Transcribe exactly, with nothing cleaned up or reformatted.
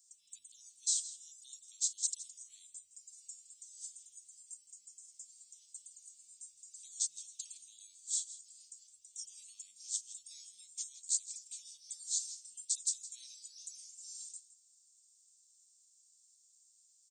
and block the small blood vessels to the brain. There is no time to lose. Quinine is one of the only drugs that can kill the parasite once it's invaded the body.